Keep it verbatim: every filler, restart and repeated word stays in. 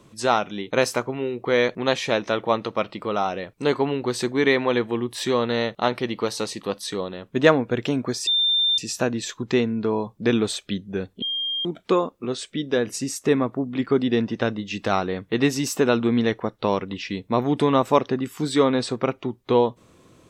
utilizzarli. Resta comunque una scelta alquanto particolare. Noi comunque seguiremo l'evoluzione anche di questa situazione. Vediamo perché in questi si sta discutendo dello S P I D. Innanzitutto, lo S P I D è il sistema pubblico di identità digitale ed esiste dal duemilaquattordici, ma ha avuto una forte diffusione soprattutto